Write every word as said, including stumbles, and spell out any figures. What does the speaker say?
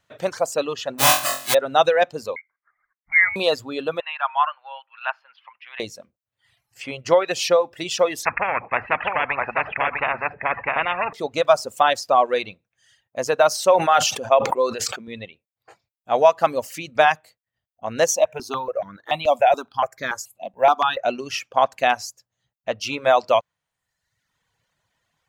Pinchas Solution, yet another episode. As we illuminate our modern world with lessons from Judaism. If you enjoy the show, please show your support by subscribing to this podcast, and I hope you'll give us a five-star rating, as it does so much to help grow this community. I welcome your feedback on this episode, on any of the other podcasts, at rabbi alush podcast at gmail dot com.